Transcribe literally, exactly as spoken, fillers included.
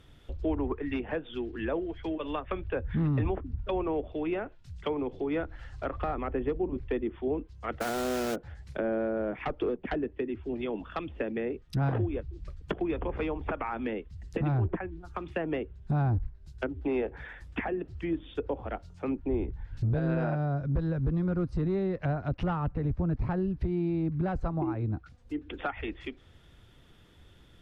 نقولوا اللي هزوا اللوح والله فهمت. المفروض كونه خويا كونه خويا رقى معناتها جابوا له التليفون معناتها أه حطوا تحل التليفون يوم خمسة ماي. آه. خويا خويا توفى يوم سبعة ماي. التليفون آه. تحل خمسة ماي. آه. فهمتني تحل بيس اخرى فهمتني بال آه بال بالنيميرو سيري آه طلع التليفون تحل في بلاصه معينه. صحيح في